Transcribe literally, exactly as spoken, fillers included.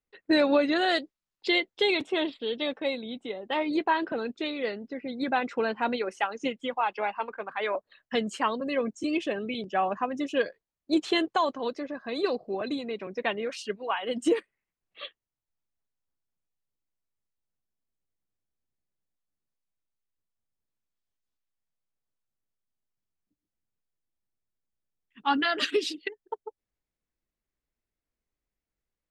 对，我觉得这这个确实这个可以理解，但是一般可能 J 人就是一般除了他们有详细的计划之外，他们可能还有很强的那种精神力，你知道吗？他们就是一天到头就是很有活力那种，就感觉有使不完的劲儿。哦，那倒是。